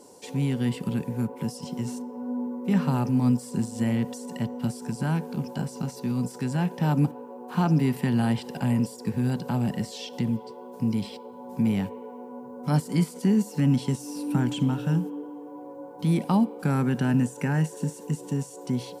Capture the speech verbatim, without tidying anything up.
schwierig oder überflüssig ist. Wir haben uns selbst etwas gesagt und das, was wir uns gesagt haben, haben wir vielleicht einst gehört, aber es stimmt nicht mehr. Was ist es, wenn ich es falsch mache? Die Aufgabe deines Geistes ist es, dich